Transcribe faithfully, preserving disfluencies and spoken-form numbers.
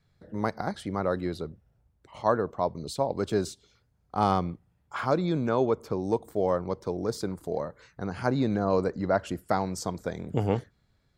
might, actually might argue is a harder problem to solve, which is um, how do you know what to look for and what to listen for? And how do you know that you've actually found something mm-hmm.